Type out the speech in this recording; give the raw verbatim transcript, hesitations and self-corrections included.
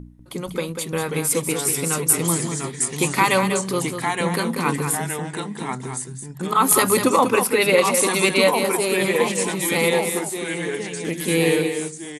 aqui no Paint pra ver se eu vejo esse final de semana. Porque, caramba, eu tô encantada. Nossa, é muito bom pra escrever. A gente deveria ser sério. Porque